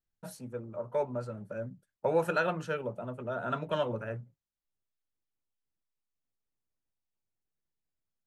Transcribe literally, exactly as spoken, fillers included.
نفسي في الارقام مثلا، فاهم؟ هو في الاغلب مش هيغلط، انا في الأغلب انا ممكن اغلط عادي.